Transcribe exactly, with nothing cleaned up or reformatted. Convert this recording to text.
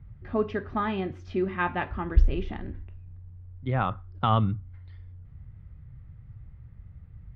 coach your clients to have that conversation. Yeah. Um,